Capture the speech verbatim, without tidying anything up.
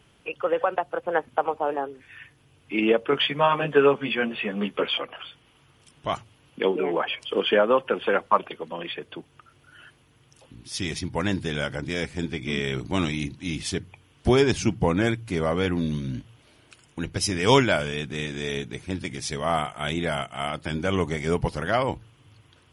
¿De cuántas personas estamos hablando? Y aproximadamente dos millones cien mil personas wow. de uruguayos. O sea, dos terceras partes, como dices tú. Sí, es imponente la cantidad de gente que... Bueno, y, y se puede suponer que va a haber un, una especie de ola de, de, de, de gente que se va a ir a, a atender lo que quedó postergado.